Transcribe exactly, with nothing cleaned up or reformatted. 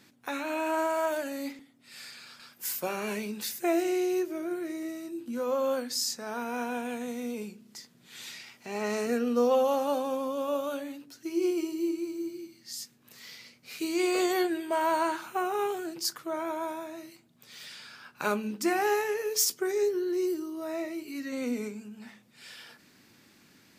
I find favor in your sight, and Lord, please hear my heart's cry. I'm desperately waiting